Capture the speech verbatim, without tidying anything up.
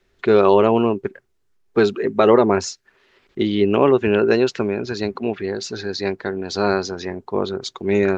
que ahora uno pues eh, valora más. Y no, los finales de años también se hacían como fiestas, se hacían carne asadas, se hacían cosas, comidas.